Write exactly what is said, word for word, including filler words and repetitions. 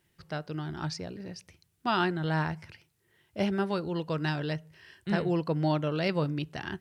suhtautunut aina asiallisesti. Mä oon aina lääkäri. Eihän mä voi ulkonäölle tai mm. ulkomuodolle, ei voi mitään.